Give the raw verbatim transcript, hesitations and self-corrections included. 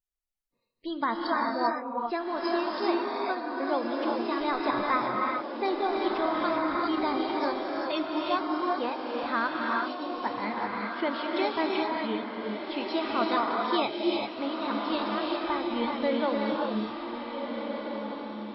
并把蒜末、姜末切碎，放入肉泥中加料搅拌，在肉泥中放入鸡蛋色、黑胡椒、盐、糖、青粉，转成蒸拌均匀，取切好的薄片，每两片搅拌匀分肉泥。